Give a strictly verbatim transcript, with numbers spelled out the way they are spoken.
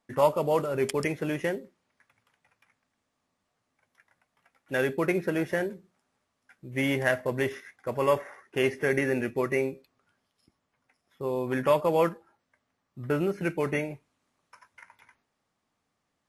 talk about a reporting solution. In a reporting solution, we have published a couple of case studies in reporting. So we'll talk about business reporting